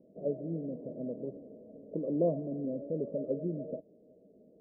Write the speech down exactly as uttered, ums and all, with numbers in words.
عزيمة على الرشد. قل اللهم إني أسألك العزيمة